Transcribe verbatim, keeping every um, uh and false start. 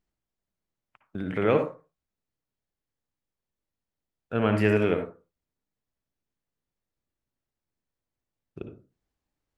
¿El reloj? Las manillas del reloj.